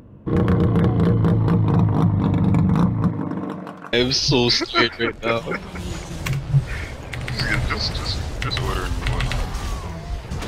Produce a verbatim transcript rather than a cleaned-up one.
I'm so scared right now. Just, just, just order one.